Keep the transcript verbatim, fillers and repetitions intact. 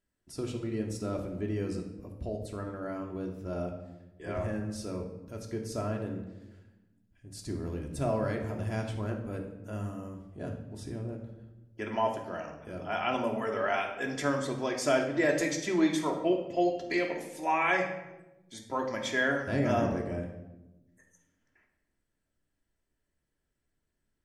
social media and stuff and videos of, of Poltz running around with, uh, yeah. with hens, so that's a good sign. And it's too early to tell, right, how the hatch went, but uh, yeah, we'll see how that. Get them off the ground. Yeah. I, I don't know where they're at in terms of like size, but yeah, it takes two weeks for a Polt, Polt to be able to fly. Just broke my chair. Hang on, um, that guy.